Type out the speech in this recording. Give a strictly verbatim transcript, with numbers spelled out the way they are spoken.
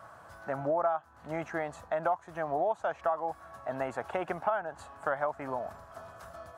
then water, nutrients and oxygen will also struggle, and these are key components for a healthy lawn.